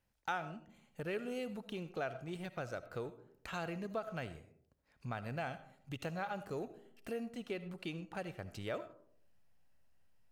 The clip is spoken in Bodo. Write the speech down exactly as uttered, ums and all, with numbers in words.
आं रेलवे बुकिं क्लार्कनि हेफाजाबखौ थारैनो बाख्नायो, मानोना बिथाङा आंखौ ट्रेन टिकेट बुकिं फारिखान्थियाव